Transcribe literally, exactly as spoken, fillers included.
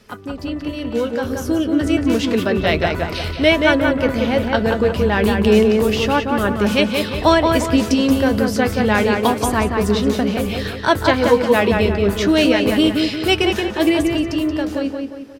अपनी टीम के लिए गोल का हसूल मजीद मुश्किल बन जाएगा। नए कानून के तहत अगर कोई खिलाड़ी गेंद को शॉट मारते हैं और इसकी टीम का दूसरा खिलाड़ी ऑफ साइड पोजीशन पर है, अब चाहे वो खिलाड़ी गेंद को छुए या नहीं, लेकिन अगर इसकी टीम का कोई